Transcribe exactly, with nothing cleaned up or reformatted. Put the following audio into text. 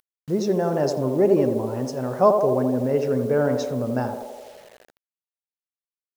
These are known as meridian lines and are helpful when you're measuring bearings from a map.